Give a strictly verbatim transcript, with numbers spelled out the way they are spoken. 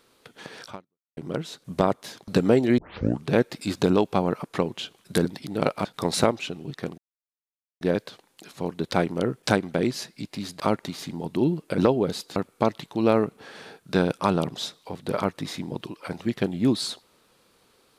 hardware gamers, but the main reason for that is the low power approach. The inner consumption we can get for the timer time base, it is the R T C module. The lowest are particular the alarms of the R T C module, and we can use